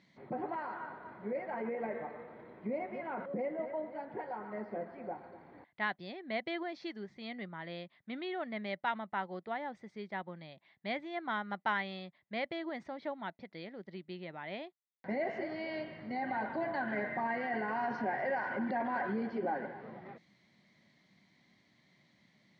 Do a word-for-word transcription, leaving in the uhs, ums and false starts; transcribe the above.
ပထမရွေးတာရွေးလိုက်ပါရွေးပြီးတော့ဘယ်လိုပုံစံထွက်လာမလဲဆိုတော့ကြည့်ပါဒါပြင်မဲပေးခွင့်ရှိသူစီးရင်တွေမှာလည်းမိမိတို့နာမည်ပါမပါကိုတွားရောက်စစ်ဆေးကြဖို့နဲ့မဲစည်းရင်မှာမပါရင်မဲပေးခွင့်ဆုံးရှုံးမှာဖြစ်တယ်လို့သတိပေးခဲ့ပါတယ်မဲစည်းရင်ထဲမှာကိုယ့်နာမည်ပါရဲ့လားဆိုတာအဲ့ဒါအင်တာမအရေးကြီးပါတယ်